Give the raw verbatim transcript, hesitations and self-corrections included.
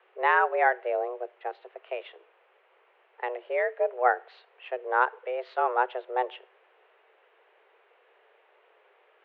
Now we are dealing with justification. And here good works should not be so much as mentioned.